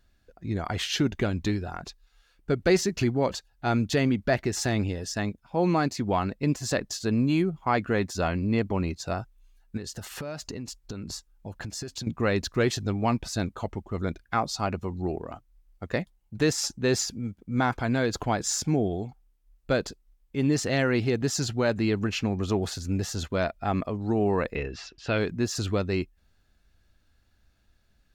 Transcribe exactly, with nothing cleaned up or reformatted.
you know, I should go and do that. But basically what um, Jamie Beck is saying here is saying hole ninety-one intersects a new high-grade zone near Bonita, and it's the first instance of consistent grades greater than one percent copper equivalent outside of Aurora. Okay? This this map, I know it's quite small, but in this area here, this is where the original resource is, and this is where um, Aurora is. So this is where the